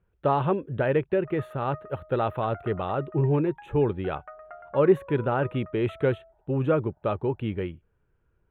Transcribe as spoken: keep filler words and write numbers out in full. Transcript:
تاہم، ڈائریکٹر کے ساتھ اختلافات کے بعد انہوں نے چھوڑ دیا اور اس کردار کی پیشکش پوجا گپتا کو کی گئی۔